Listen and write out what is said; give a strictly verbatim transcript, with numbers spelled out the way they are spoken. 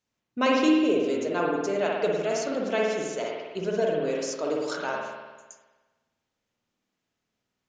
Mae hi hefyd yn awdur ar gyfres o lyfrau ffiseg i fyfyrwyr ysgol uwchradd.